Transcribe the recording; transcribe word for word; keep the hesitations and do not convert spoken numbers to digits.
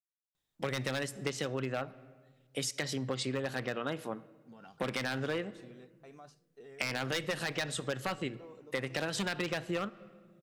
Porque en tema de, de seguridad es casi imposible de hackear un iPhone. Bueno, porque en Android, hay más, eh, en Android te hackean súper fácil. Te descargas una aplicación